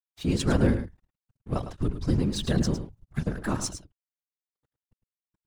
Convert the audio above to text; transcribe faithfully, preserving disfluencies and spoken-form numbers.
She is rather, well, to put plain things gentle, rather a gossip.